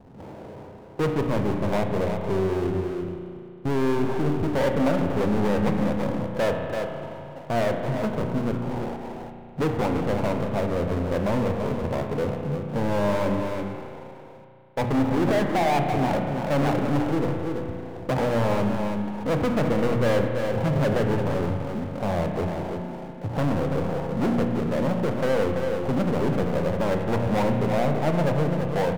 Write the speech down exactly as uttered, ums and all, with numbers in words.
This is going to be some also to, to give people open-minded to a new way of looking at things. That, that, uh, this one is somehow the title of the ammonia source of oxidation. And also misleading by actinide, and not misleading. Um, well, first of all, there's a hepatitis uh, disseminated research, and that's a fairly significant research that I looks more into that. I've never heard it before.